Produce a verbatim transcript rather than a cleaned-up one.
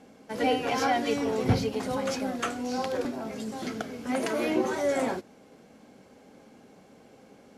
I think it's going to be cool because you get to find skeletons. I think that